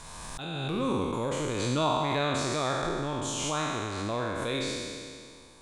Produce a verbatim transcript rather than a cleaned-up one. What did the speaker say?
And the blue, of course, with his knock-me-down cigar, putting on swank with his northern face.